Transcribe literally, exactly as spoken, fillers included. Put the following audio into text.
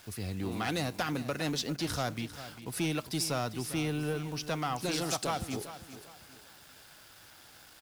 وفيها اليوم معناها تعمل برنامج انتخابي وفيه الاقتصاد وفيه المجتمع وفيه الثقافي